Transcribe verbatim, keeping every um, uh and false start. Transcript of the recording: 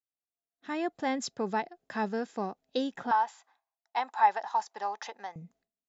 Higher plans provide cover for A-class and private hospital treatment.